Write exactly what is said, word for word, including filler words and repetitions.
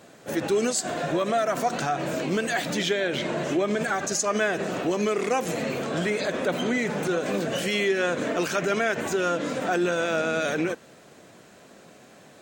في تونس وما رافقها من احتجاج ومن اعتصامات ومن رفض للتفويت في الخدمات